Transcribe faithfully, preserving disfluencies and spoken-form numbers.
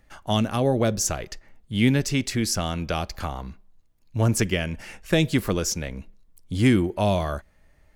on our website, unity tucson dot com. Once again, thank you for listening. You are